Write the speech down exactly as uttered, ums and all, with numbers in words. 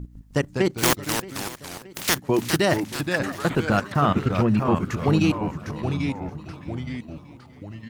that fit quote today. Today. Record dot com to join the over twenty-eight over twenty-eight over twenty-eight over twenty-eight.